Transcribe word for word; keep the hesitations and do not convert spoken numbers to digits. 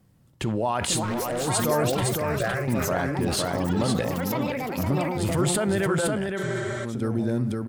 to watch the All-Stars batting practice on Monday. Uh-huh. It was the first time they'd ever done it. Derby then? Derby.